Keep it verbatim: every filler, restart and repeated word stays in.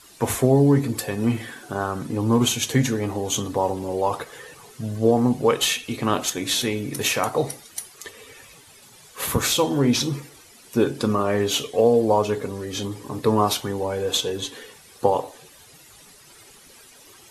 Before we continue, um, you'll notice there's two drain holes in the bottom of the lock, one of which you can actually see the shackle. For some reason that denies all logic and reason, and don't ask me why this is, but